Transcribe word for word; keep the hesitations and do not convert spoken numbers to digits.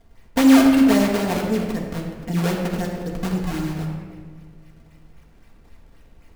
Then Mister Bear got a woodpecker and wrote the text a few times.